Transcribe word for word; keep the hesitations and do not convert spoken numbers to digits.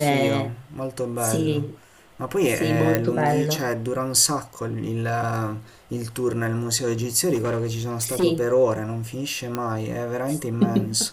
Sì, oh, molto bello. Sì, Ma poi sì, è molto lunghi, bello. cioè dura un sacco il, il il tour nel museo egizio, ricordo che ci sono stato Sì. per ore, non finisce mai, è veramente immenso.